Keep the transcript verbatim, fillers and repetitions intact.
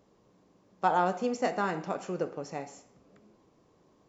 but our team sat down and thought through the process